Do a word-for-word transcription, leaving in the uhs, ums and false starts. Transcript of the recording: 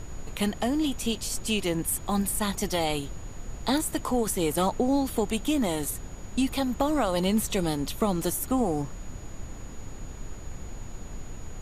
can only teach students on Saturday. As the courses are all for beginners, you can borrow an instrument from the school.